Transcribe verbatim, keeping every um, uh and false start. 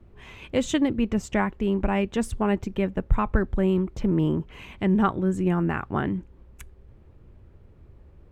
It shouldn't be distracting, but I just wanted to give the proper blame to me and not Lizzie on that one.